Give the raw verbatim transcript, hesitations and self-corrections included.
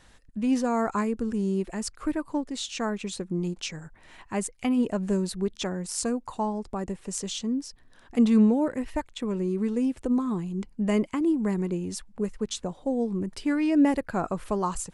These are, I believe, as critical discharges of nature as any of those which are so called by the physicians, and do more effectually relieve the mind than any remedies with which the whole materia medica of philosophy